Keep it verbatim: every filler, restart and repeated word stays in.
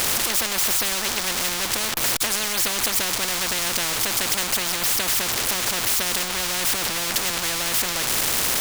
isn't necessarily even in the book. As a result of that, whenever they adapted, they tend to use stuff that, that got said in real life, like wrote in real life, and like